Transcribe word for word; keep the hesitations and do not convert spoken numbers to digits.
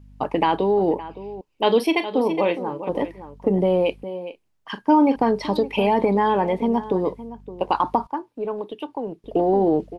같아. 나도, 나도, 나도 시댁도 멀진 않거든? 근데, 가까우니까 자주 뵈야 되나라는 생각도, 약간 압박감? 이런 것도 조금 있고,